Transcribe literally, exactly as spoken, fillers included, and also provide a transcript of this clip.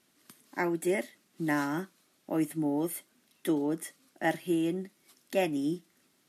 Awdur, na, oedd modd, dod, yr hen, geni.